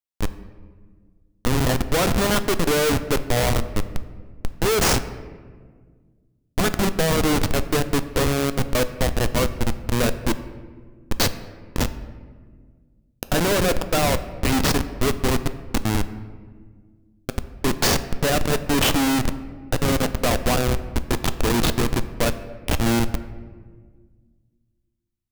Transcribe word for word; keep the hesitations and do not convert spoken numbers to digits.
And what happened was the body. This hockey bodies have been returned by Papa Hudson collected. I know enough about basic woodworking. It's cabinet issues. I know enough about wiring. It's waste of it, but